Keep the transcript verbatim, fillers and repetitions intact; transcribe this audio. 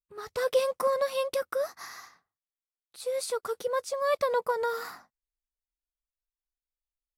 また原稿の返却？住所書き間違えたのかな。